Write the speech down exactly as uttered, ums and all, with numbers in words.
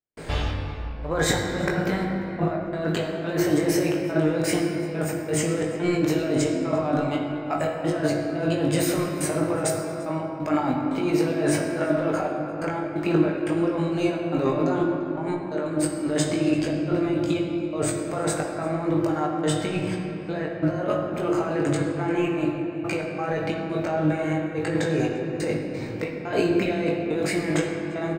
खबर शामिल करते हैं के हवाले से, जैसे कि आज वैक्सीन जिला जहानाबाद में एजाज किया गया, जिसमें सरपरस्त बना जिले सदर अब्दुल खादिर पीर बैठुंगुल मुनीर मोहम्मद रमजान दश्ती की क़यादत में किए और सरपरस्त महमूद बना दश्ती सदर अब्दुल खालिक जलानी ने के हमारे तीन मुतालबे हैं सेक्रेटरी से आई पी आई वैक्सीनेटरी